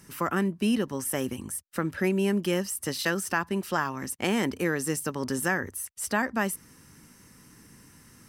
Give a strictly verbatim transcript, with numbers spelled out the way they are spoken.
for unbeatable savings. From premium gifts to show-stopping flowers and irresistible desserts, start by